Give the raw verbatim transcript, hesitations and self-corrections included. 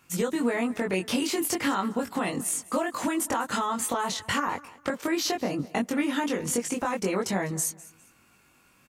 you'll be wearing for vacations to come with Quince. Go to quince.com slash pack for free shipping and three sixty-five day returns.